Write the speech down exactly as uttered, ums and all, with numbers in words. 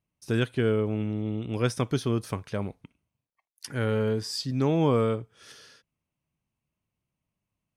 C'est-à-dire qu'on on reste un peu sur notre faim, clairement. Euh, sinon, euh,